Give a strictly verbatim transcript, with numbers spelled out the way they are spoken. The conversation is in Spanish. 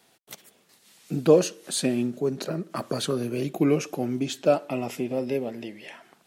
Dos se encuentran a paso de vehículos con vista a la ciudad de Valdivia.